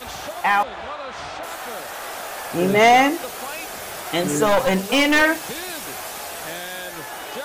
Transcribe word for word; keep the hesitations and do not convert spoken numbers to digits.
out. Amen. And so an inner